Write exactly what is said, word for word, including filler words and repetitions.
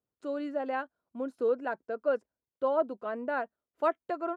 चोरी जाल्या म्हूण सोद लागतकच तो दुकानदार फट्ट करून